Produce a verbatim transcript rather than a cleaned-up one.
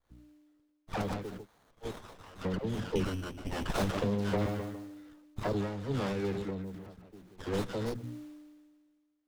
Allah'ın ayetlerini yok alıp